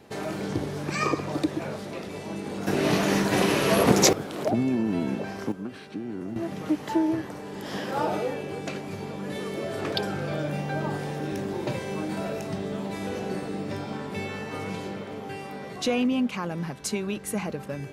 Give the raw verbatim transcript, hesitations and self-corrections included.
Mm, I missed you. Me too. Jamie and Callum have two weeks ahead of them.